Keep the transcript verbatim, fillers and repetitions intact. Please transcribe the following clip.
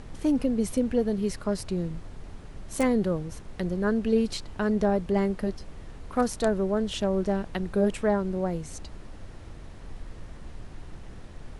Nothing can be simpler than his costume. Sandals and an unbleached, undyed blanket crossed over one shoulder and girt round the waist.